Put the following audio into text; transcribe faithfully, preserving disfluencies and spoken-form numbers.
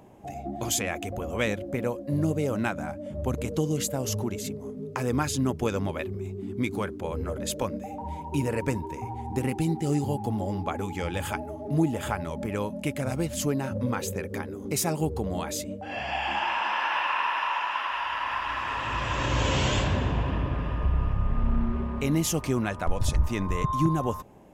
O sea que puedo ver, pero no veo nada, porque todo está oscurísimo. Además, no puedo moverme. Mi cuerpo no responde. Y de repente, de repente oigo como un barullo lejano. Muy lejano, pero que cada vez suena más cercano. Es algo como así. En eso que un altavoz se enciende y una voz